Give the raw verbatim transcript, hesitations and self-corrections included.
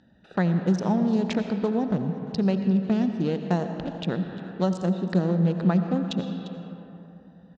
Frame is only a trick of the woman to make me fancy it that picture, lest I should go and make my fortune.